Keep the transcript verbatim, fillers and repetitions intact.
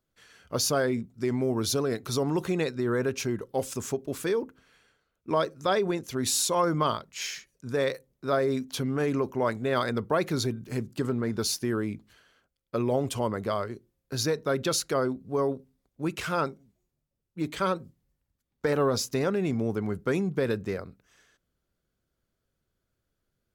I say they're more resilient because I'm looking at their attitude off the football field. Like, they went through so much that they, to me, look like now, and the Breakers had, had given me this theory a long time ago, is that they just go, well, we can't, you can't batter us down any more than we've been battered down.